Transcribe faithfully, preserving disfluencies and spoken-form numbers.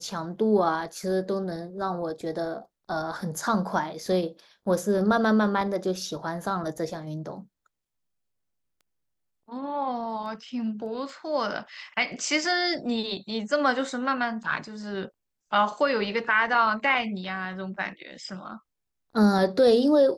强度啊，其实都能让我觉得呃很畅快，所以我是慢慢慢慢的就喜欢上了这项运动。哦，挺不错的。哎，其实你你这么就是慢慢打，就是呃会有一个搭档带你啊，这种感觉是吗？嗯，对，因为